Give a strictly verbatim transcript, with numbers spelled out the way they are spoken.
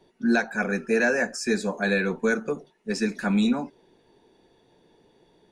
La carretera de acceso al aeropuerto es el Camino